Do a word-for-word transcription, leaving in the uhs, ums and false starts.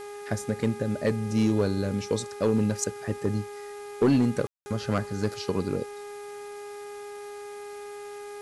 حاسس انك انت مأدي ولا مش واثق قوي من نفسك في الحته دي؟ قول لي انت ماشي معاك ازاي في الشغل دلوقتي.